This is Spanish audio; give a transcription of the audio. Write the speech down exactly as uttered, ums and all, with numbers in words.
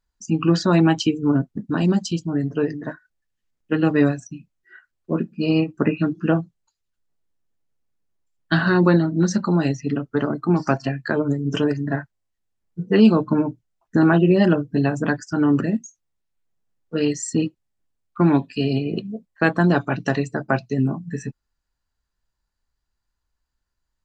Incluso hay machismo, hay machismo dentro del drag. Yo lo veo así. Porque, por ejemplo, ajá, bueno, no sé cómo decirlo, pero hay como patriarcado dentro del drag. Te digo, como la mayoría de los de las drags son hombres, pues sí, como que tratan de apartar esta parte, ¿no? De